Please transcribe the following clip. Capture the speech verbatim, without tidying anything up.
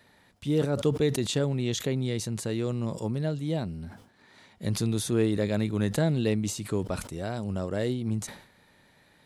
Pierre Topet etxauni eskainia izan zaion omenaldian. Entzun duzue iraganikunetan lehenbiziko partea, una orai mintz...